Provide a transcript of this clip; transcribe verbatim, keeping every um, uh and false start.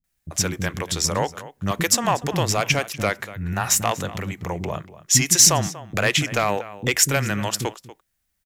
celý ten proces rok. No a keď som mal potom začať, tak nastal ten prvý problém. Síce som prečítal extrémne množstvo